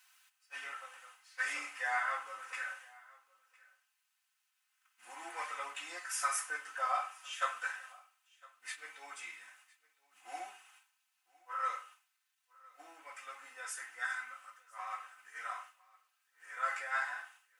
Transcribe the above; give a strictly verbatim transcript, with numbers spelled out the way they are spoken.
सही और मतलब सही क्या है गलत क्या है। गुरु मतलब कि एक संस्कृत का शब्द है, इसमें दो चीज है, गु और गु मतलब कि जैसे गहन अंधकार अंधेरा, अंधेरा क्या है